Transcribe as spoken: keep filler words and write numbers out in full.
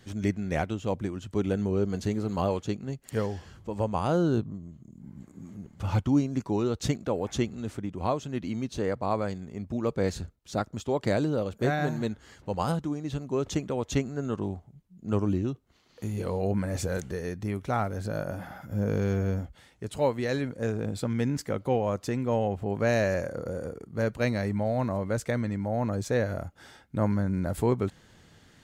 sådan lidt en nærdødsoplevelse på et eller andet måde. Man tænker sådan meget over tingene, ikke? Jo. Hvor, hvor meget øh, har du egentlig gået og tænkt over tingene? Fordi du har jo sådan et image af at bare være en, en bullerbasse, sagt med stor kærlighed og respekt, ja. men, men hvor meget har du egentlig sådan gået og tænkt over tingene, når du, når du levede? Jo, men altså, det, det er jo klart, altså, øh, jeg tror, vi alle øh, som mennesker går og tænker over på, hvad, øh, hvad bringer i morgen, og hvad skal man i morgen, og især når man er fodbold.